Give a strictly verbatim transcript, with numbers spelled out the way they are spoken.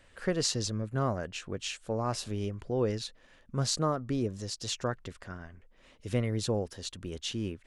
Criticism of knowledge, which philosophy employs, must not be of this destructive kind, if any result is to be achieved.